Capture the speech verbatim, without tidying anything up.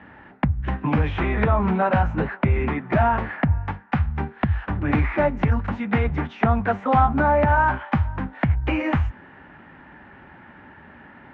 Мы живем на разных берегах. Приходил к тебе девчонка славная из